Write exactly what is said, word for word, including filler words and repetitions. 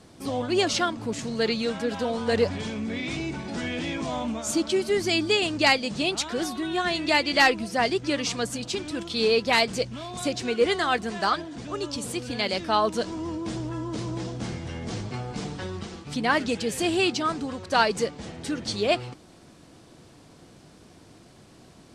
Zorlu yaşam koşulları yıldırdı onları. sekiz yüz elli engelli genç kız Dünya Engelliler Güzellik Yarışması için Türkiye'ye geldi. Seçmelerin ardından on ikisi finale kaldı. Final gecesi heyecan doruktaydı. Türkiye